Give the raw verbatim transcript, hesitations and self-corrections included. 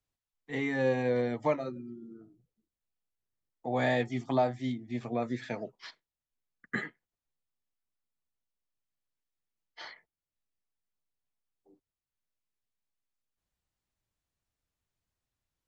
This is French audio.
Et euh, voilà, euh, ouais, vivre la vie, vivre la vie, frérot.